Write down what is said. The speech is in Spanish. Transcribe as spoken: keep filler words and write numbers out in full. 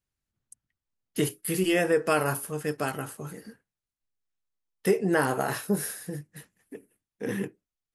Que escribe de párrafos, de párrafos. De nada.